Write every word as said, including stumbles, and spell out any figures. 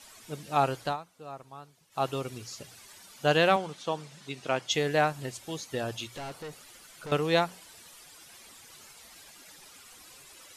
îmi arăta că Armand adormise. Dar era un somn dintre acelea nespus de agitate, căruia